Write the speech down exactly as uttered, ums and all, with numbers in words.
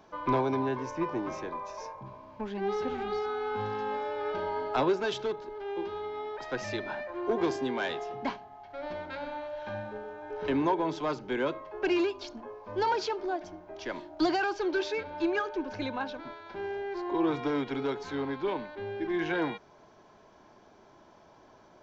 Но вы на меня действительно не сердитесь? Уже не сержусь. А вы, значит, тут... Спасибо. Угол снимаете? Да. И много он с вас берет? Прилично. Но мы чем платим? Чем? Благородством души и мелким подхалимажем. Скоро сдают редакционный дом и приезжаем